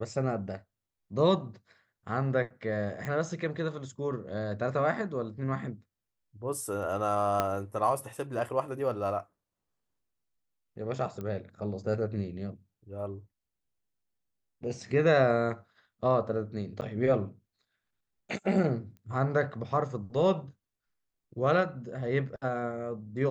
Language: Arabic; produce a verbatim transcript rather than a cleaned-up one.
بس انا قدها. ضاد. عندك آه، احنا بس كام كده في السكور؟ آه، تلاتة واحد ولا اتنين واحد؟ بص انا، انت لو عاوز تحسب لي اخر واحده دي ولا لا؟ يا باشا احسبها لك، خلص تلاتة اتنين يلا. يلا. بس كده. اه تلاتة اتنين طيب يلا. عندك بحرف الضاد. ولد هيبقى ضياء.